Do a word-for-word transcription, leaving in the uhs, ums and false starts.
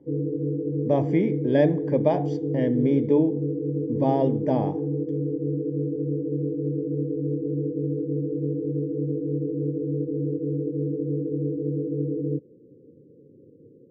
Barfi, lamb kebabs, and medu vada.